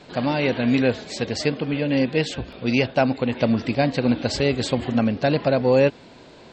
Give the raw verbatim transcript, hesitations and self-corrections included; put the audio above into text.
Camada y a tres mil setecientos millones de pesos. Hoy día estamos con esta multicancha, con esta sede que son fundamentales para poder